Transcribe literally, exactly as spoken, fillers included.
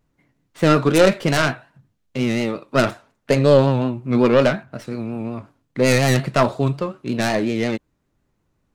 Se me ocurrió es que nada. eh, bueno, tengo mi polola, hace como tres años que estamos juntos y nada, y ella me